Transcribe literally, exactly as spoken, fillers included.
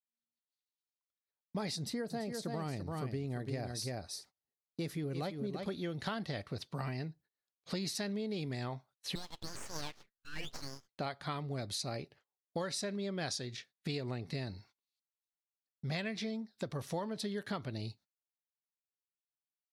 My sincere thanks, sincere to, thanks Brian to Brian for being, for our, being guest. our guest. If you would if like you me would to like put you in contact with Brian, please send me an email through the select I T dot com website or send me a message via LinkedIn. Managing the performance of your company